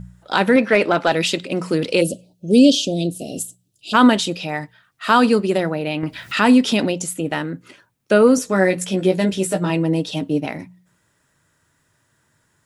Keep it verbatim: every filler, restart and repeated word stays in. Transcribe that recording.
Every great love letter should include is reassurances, how much you care, how you'll be there waiting, how you can't wait to see them. Those words can give them peace of mind when they can't be there.